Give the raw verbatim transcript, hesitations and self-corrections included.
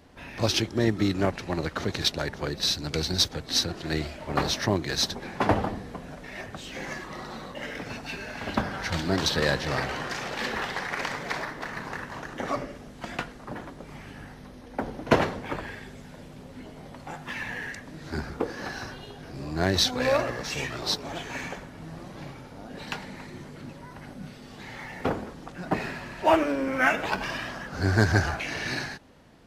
Bostwick may be not one of the quickest lightweights in the business, but certainly one of the strongest. Tremendously agile. Nice way out of performance. One.